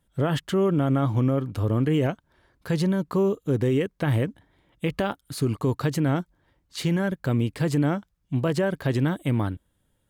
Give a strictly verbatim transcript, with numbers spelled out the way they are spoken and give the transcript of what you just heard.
ᱨᱟᱥᱴᱨᱚ ᱱᱟᱱᱟᱦᱩᱱᱟᱹᱨ ᱫᱷᱚᱨᱚᱱ ᱨᱮᱭᱟᱜ ᱠᱷᱟᱡᱱᱟ ᱠᱚ ᱟᱹᱫᱟᱹᱭ ᱮᱫ ᱛᱟᱦᱮᱸᱫ, ᱮᱴᱟᱜ ᱥᱩᱞᱠᱚ ᱠᱷᱟᱡᱱᱟ, ᱪᱷᱤᱱᱟᱹᱨ ᱠᱟᱹᱢᱤ ᱠᱷᱟᱡᱱᱟ, ᱵᱟᱡᱟᱨ ᱠᱷᱟᱡᱱᱟ ᱮᱢᱟᱱ ᱾